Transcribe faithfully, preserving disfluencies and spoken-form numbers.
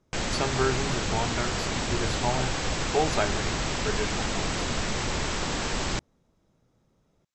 Some versions of long darts include a smaller bullseye ring for additional points.